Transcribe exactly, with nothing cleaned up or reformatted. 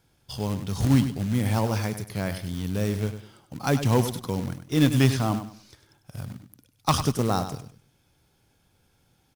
Gewoon de groei om meer helderheid te krijgen in je leven, om uit je hoofd te komen, in het lichaam, um, achter te laten.